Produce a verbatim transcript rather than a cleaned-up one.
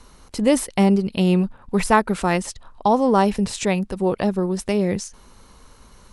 To this end and aim were sacrificed all the life and strength of whatever was theirs.